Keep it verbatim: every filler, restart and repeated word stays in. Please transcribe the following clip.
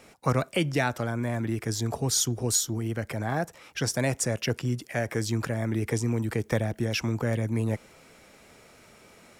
arra egyáltalán ne emlékezzünk hosszú-hosszú éveken át, és aztán egyszer csak így elkezdjünk rá emlékezni mondjuk egy terápiás munka eredmények.